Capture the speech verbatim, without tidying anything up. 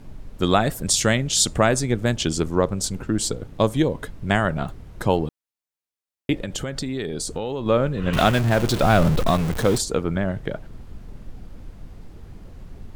The life and strange, surprising adventures of Robinson Crusoe, of York, mariner, colon. Eight and twenty years, all alone in an uninhabited island on the coast of America.